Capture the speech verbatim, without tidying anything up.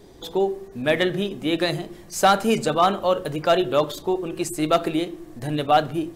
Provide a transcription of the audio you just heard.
को मेडल भी दिए गए हैं। साथ ही जवान और अधिकारी डॉग्स को उनकी सेवा के लिए धन्यवाद भी